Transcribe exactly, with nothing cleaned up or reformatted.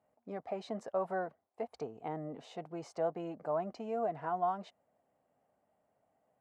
Your patient's over fifty, and should we still be going to you, and how long? Sh